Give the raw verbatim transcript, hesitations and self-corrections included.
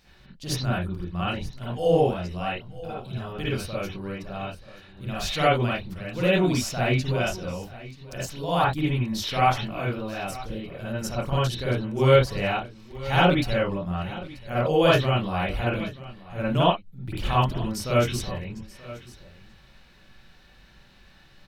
just no good with money. And I'm always late. Uh, you know, a bit of a social retard. You know, I struggle making friends. Whatever we say to ourselves, it's like giving instruction over the loudspeaker. And then the subconscious goes and works out how to be terrible at money, how to always run late, how to, be, how to not be comfortable in social settings.